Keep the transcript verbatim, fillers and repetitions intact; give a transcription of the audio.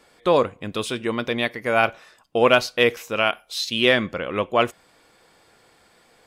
Entonces yo me tenía que quedar horas extra siempre, lo cual